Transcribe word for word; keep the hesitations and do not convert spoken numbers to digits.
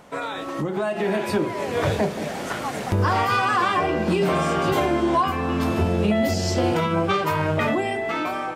We're glad you're here too. I used to walk in the shade.